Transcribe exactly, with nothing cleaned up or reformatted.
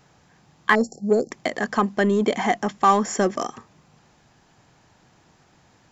I've worked at a company that had a file server.